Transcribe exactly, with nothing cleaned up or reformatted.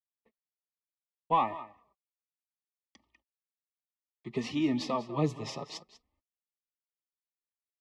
Why? Because he himself was the substance.